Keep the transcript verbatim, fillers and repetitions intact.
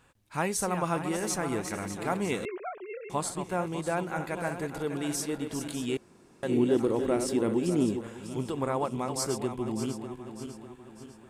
Hai, salam bahagia, saya Karami Kamil. Hospital Medan Angkatan Tentera Malaysia di Turki mula beroperasi Rabu ini untuk merawat mangsa gempa bumi